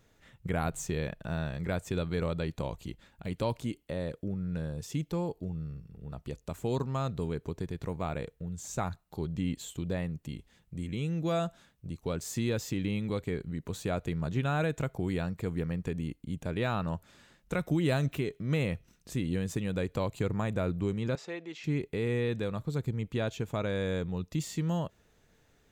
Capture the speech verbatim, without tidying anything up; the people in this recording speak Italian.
Grazie, eh, grazie davvero ad Italki. Italki è un sito, un, una piattaforma dove potete trovare un sacco di studenti di lingua, di qualsiasi lingua che vi possiate immaginare, tra cui anche ovviamente di italiano, tra cui anche me. Sì, io insegno ad Italki ormai dal duemilasedici ed è una cosa che mi piace fare moltissimo.